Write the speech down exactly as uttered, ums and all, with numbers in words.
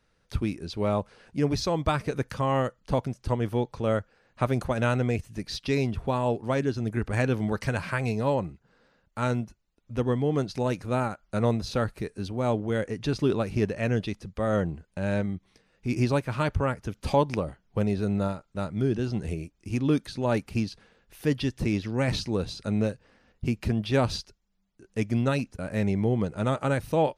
tweet as well. You know, we saw him back at the car talking to Tommy Voeckler, having quite an animated exchange while riders in the group ahead of him were kind of hanging on. And there were moments like that, and on the circuit as well, where it just looked like he had energy to burn. Um, he, he's like a hyperactive toddler when he's in that, that mood, isn't he? He looks like he's fidgety, he's restless, and that he can just ignite at any moment. And I and I thought